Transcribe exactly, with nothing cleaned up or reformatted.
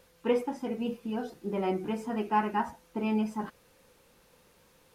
Presta servicios de la empresa de cargas Trenes Argentinos.